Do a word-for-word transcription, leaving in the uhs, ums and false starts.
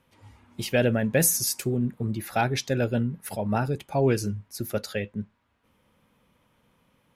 Ich werde mein Bestes tun, um die Fragestellerin, Frau Marit Paulsen, zu vertreten.